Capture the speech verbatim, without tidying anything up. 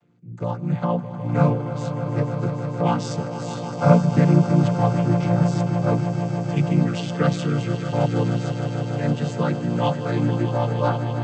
God help knows if the process of getting things off your chest, of taking your stressors or problems, and just like not letting them be bottled out,